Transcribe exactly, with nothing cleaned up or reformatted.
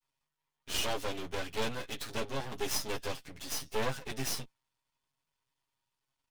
Jean Van Obergen est tout d'abord un dessinateur publicitaire et dessinateur.